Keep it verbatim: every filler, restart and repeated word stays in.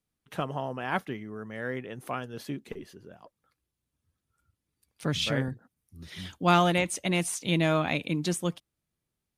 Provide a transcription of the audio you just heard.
come home after you were married and find the suitcases out. For sure. Right? Mm-hmm. Well, and it's, and it's, you know, I, and just looking